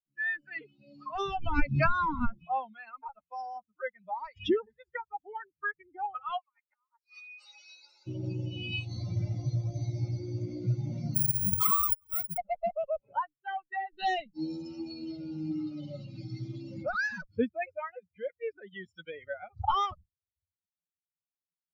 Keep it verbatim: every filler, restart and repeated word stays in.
Dizzy! Oh my god! Oh man, I'm about to fall off the freaking bike. You just got the horn freaking going. Oh my god! I'm so dizzy! Ah, these things aren't as drifty as they used to be, bro. Oh!